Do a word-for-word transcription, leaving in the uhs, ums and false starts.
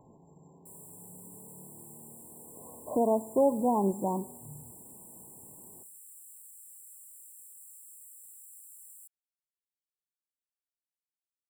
Хорошо, Ганза.